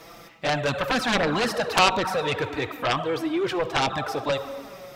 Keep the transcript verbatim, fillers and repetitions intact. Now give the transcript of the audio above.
And the professor had a list of topics that we could pick from. There's the usual topics of like